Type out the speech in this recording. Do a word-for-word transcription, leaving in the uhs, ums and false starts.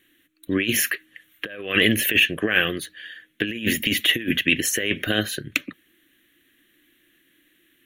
Riesk, though on insufficient grounds, believes these two to be the same person.